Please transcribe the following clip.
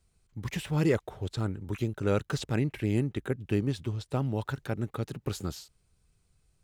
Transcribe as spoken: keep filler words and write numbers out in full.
بہٕ چھس واریاہ کھوژان بُکِنگ کلرکس پنٕنۍ ٹرین ٹکٹ دویمِس دۄہس تام موخر کرنہٕ خٲطرٕ پرژھنس ۔